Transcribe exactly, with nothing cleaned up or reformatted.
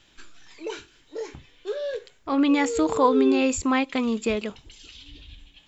у меня сухо у меня есть майка неделю